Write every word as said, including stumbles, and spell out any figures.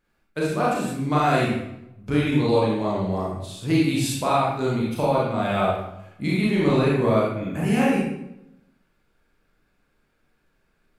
As much as May beat him a lot in one-on-ones, he, he sparked them, he tied May up. You give him a leg rope, and he only